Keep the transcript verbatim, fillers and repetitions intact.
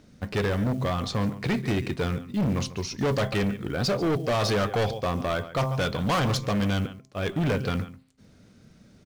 kirjan mukaan se on kritiikitön innostus jotakin yleensä uutta asiaa kohtaan tai katteeton mainostaminen tai yletön